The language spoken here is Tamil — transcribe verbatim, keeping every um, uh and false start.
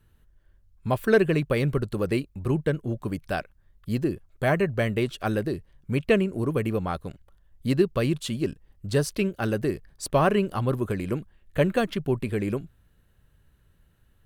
மஃப்ளர்களை பயன்படுத்துவதை ப்ரூட்டன் ஊக்குவித்தார், இது பேடட் பேண்டேஜ் அல்லது மிட்டனின் ஒரு வடிவமாகும், இது பயிற்சியில் ஜஸ்டிங் அல்லது ஸ்பார்ரிங் அமர்வுகளிலும் கண்காட்சி போட்டிகளிலும்.